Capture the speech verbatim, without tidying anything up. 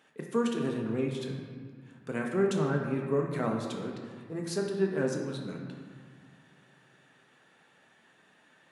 At first it had enraged him, but after a time he had grown callous to it and accepted it as it was meant.